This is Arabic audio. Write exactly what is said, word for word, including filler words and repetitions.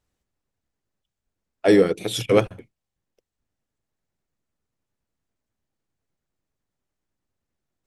ايوه تحسه شبه.